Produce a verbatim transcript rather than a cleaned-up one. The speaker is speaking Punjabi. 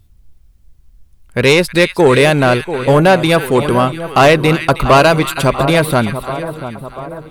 ਰੇਸ ਦੇ ਘੋੜਿਆਂ ਨਾਲ ਉਨ੍ਹਾਂ ਦੀਆਂ ਫੋਟੋਆਂ ਆਏ ਦਿਨ ਅਖ਼ਬਾਰਾਂ ਵਿੱਚ ਛਪਦੀਆਂ ਸਨ।